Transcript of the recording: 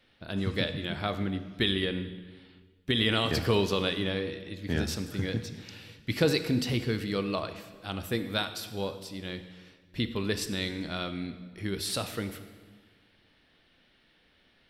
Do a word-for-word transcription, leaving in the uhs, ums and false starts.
and you'll get, you know, however many billion billion articles yeah. on it, you know, it's because yeah. it's something that, because it can take over your life. And I think that's what, you know, people listening um, who are suffering from